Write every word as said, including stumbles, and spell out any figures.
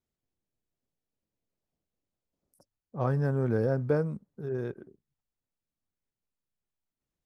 Aynen öyle. Yani ben e,